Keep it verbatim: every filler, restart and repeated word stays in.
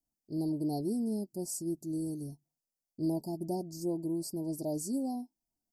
На мгновение посветлели, но когда Джо грустно возразила: